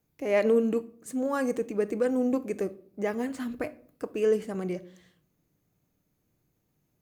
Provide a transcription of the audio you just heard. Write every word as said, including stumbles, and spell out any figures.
kayak nunduk semua gitu, tiba-tiba nunduk gitu. Jangan sampai kepilih sama dia.